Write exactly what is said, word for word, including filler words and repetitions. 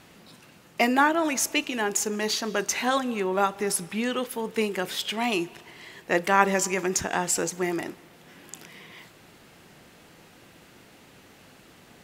And not only speaking on submission, but telling you about this beautiful thing of strength that God has given to us as women.